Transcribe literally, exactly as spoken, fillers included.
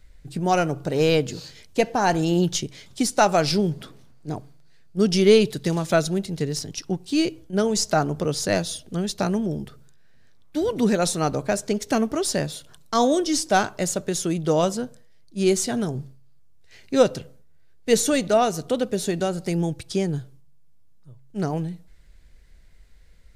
que mora no prédio, que é parente, que estava junto. Não. No direito tem uma frase muito interessante. O que não está no processo, não está no mundo. Tudo relacionado ao caso tem que estar no processo. Aonde está essa pessoa idosa e esse anão? E outra, pessoa idosa, toda pessoa idosa tem mão pequena? Não, né?